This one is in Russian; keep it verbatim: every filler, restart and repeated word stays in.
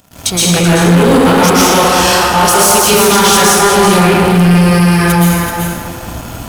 Посвятив наше